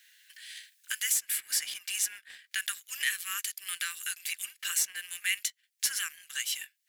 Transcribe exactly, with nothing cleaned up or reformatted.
an dessen Fuß ich in diesem dann doch unerwarteten und auch irgendwie unpassenden Moment zusammenbreche.